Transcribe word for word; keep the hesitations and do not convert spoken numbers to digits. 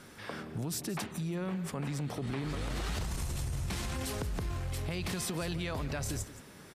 Wusstet ihr von diesem Problem? Hey, Chris Sorel hier und das ist